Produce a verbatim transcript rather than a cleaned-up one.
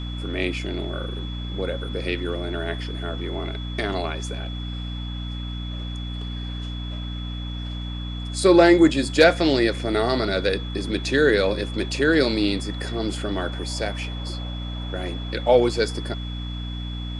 information or whatever, behavioral interaction, however you want to analyze that. So language is definitely a phenomena that is material, if material means it comes from our perceptions, right? It always has to come